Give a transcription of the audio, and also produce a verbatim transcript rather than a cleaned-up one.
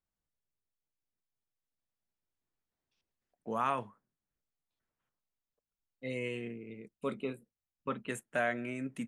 Wow. Eh, porque, porque están en